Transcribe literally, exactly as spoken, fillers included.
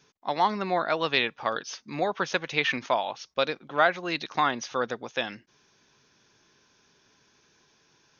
Along the more elevated parts, more precipitation falls, but it gradually declines further within.